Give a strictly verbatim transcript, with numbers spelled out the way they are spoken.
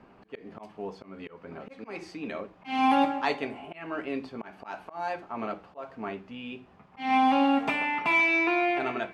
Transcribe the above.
getting comfortable with some of the open notes. Pick my C note, I can hammer into my flat five, I'm going to pluck my D, and I'm going to